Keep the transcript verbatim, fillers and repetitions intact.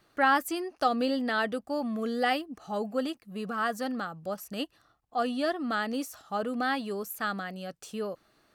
प्राचीन तमिलनाडुको मुल्लाई भौगोलिक विभाजनमा बस्ने अय्यर मानिसहरूमा यो सामान्य थियो।